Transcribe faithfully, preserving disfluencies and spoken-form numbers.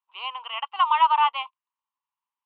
வேணுங்கிற இடத்துல மழை வராதே.